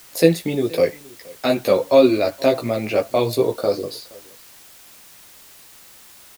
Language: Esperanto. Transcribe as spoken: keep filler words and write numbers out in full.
Cent minutoj antaŭ ol la tagmanĝa paŭzo okazos.